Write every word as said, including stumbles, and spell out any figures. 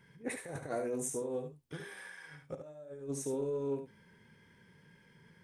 Eu sou. Ah, eu sou